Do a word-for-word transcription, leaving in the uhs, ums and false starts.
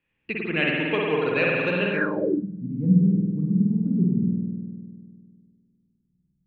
வீட்டுக்கு பின்னாடி குப்பை போடுறத முதல்ல